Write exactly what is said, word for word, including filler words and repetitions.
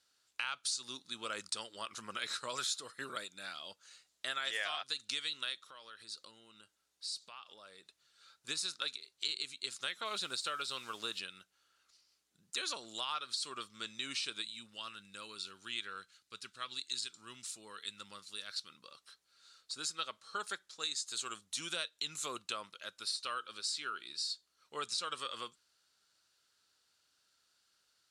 absolutely what I don't want from a Nightcrawler story right now. And I yeah. thought that giving Nightcrawler his own spotlight, this is like, if if Nightcrawler's going to start his own religion, there's a lot of sort of minutia that you want to know as a reader, but there probably isn't room for in the monthly X-Men book. So this is like a perfect place to sort of do that info dump at the start of a series, or at the start of a, of a